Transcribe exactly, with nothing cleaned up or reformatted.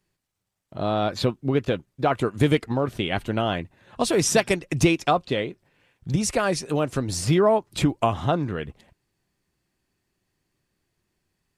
Uh, so we'll get to Doctor Vivek Murthy after nine. Also, a second date update. These guys went from zero to one hundred.